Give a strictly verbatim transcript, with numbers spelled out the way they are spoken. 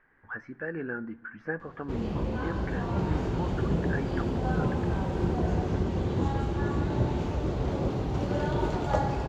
Le principal est l'un des plus importants monuments néoclassiques du mouvement tourisme haïtien.